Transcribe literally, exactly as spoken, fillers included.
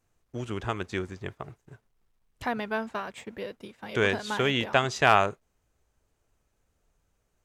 屋主他们只有这间房子，他也没办法去别的地方，也不可能卖掉。对，所以当下